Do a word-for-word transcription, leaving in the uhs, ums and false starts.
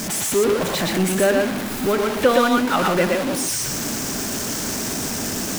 people of Chhattisgarh were turned out of their homes.